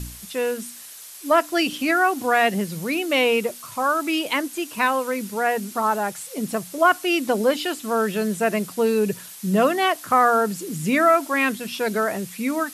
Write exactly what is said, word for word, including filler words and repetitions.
which is luckily Hero Bread has remade carby, empty-calorie bread products into fluffy, delicious versions that include no net carbs, zero grams of sugar, and fewer